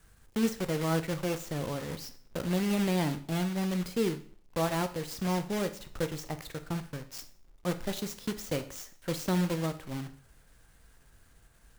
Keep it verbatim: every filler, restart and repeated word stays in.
These were the larger wholesale orders, but many a man, and woman too, brought out their small hoards to purchase extra comforts, or precious keepsakes for some beloved one.